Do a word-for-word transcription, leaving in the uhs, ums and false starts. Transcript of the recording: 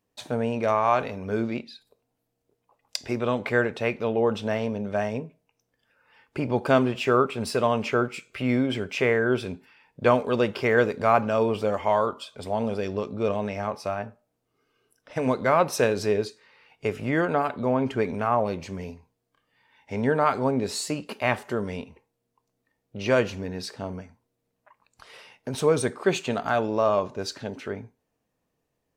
blaspheming God in movies. People don't care to take the Lord's name in vain. People come to church and sit on church pews or chairs and don't really care that God knows their hearts as long as they look good on the outside. And what God says is, if you're not going to acknowledge me and you're not going to seek after me, judgment is coming. And so as a Christian, I love this country.